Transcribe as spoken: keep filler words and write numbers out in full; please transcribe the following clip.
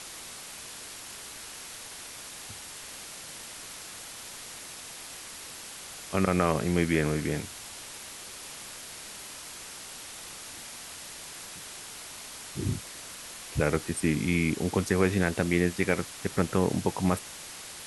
Oh, no, no, y muy bien, muy bien. Claro que sí. Y un consejo adicional también es llegar de pronto un poco más